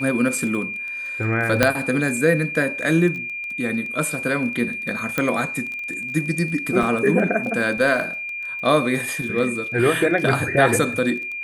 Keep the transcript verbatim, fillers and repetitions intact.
هيبقوا نفس اللون. تمام. فده هتعملها ازاي؟ ان انت هتقلب يعني باسرع طريقه ممكنه، يعني حرفيا لو قعدت ت- دب دب كده على طول انت ده. اه بجد مش بهزر. اللي هو كأنك ده أح- ده بتتخيل. احسن طريقه.